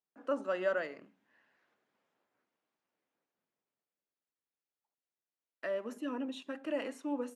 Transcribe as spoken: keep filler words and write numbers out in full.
حتّة صغيّرة يعني. آآ بُصّي، هو أنا مش فاكرة اسمه، بس